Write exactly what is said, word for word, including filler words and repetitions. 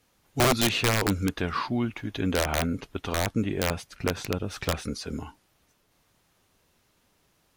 Unsicher und mit der Schultüte in der Hand betraten die Erstklässler das Klassenzimmer.